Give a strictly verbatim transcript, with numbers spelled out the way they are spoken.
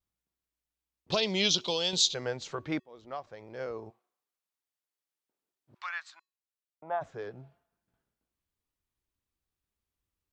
Playing musical instruments for people is nothing new, but it's a method